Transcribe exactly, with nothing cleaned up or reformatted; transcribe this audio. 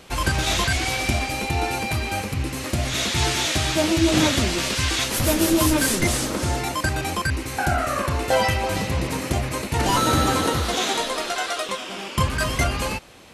Scanning immagini. Scanning immagini.